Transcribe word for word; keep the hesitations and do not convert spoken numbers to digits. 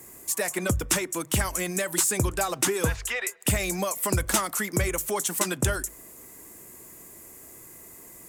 Stacking up the paper, counting every single dollar bill. Let's get it. Came up from the concrete, made a fortune from the dirt.